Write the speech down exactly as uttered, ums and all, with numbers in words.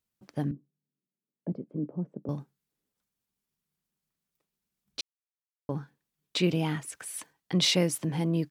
them, but it's impossible. Julie asks and shows them her new